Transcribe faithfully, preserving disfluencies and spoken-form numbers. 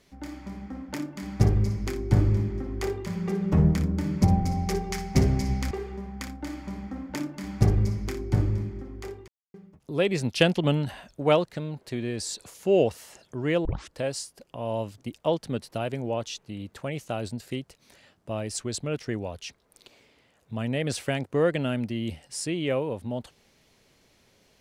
Ladies and gentlemen, welcome to this fourth real-life test of the ultimate diving watch, the twenty thousand feet by Swiss Military Watch. My name is Frank Berg and I'm the C E O of Montre.